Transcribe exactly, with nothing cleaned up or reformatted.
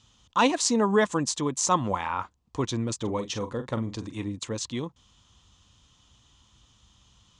I have seen a reference to it somewhere, put in Mister Whitechoker, coming to the idiot's rescue.